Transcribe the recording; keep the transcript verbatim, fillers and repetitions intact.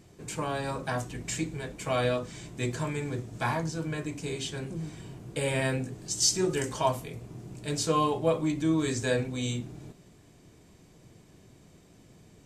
trial after treatment trial. They come in with bags of medication, mm-hmm. and still they're coughing. And so what we do is then we